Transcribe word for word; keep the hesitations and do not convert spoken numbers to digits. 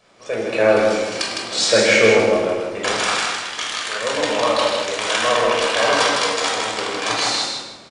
I think the kind of sexual one, I mean, I don't know why, I mean, I'm not really